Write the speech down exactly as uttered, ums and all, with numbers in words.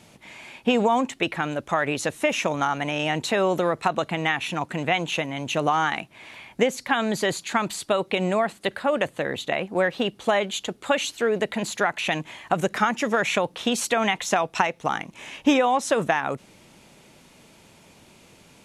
He won't become the party's official nominee until the Republican National Convention in July. This comes as Trump spoke in North Dakota Thursday, where he pledged to push through the construction of the controversial Keystone X L pipeline. He also vowed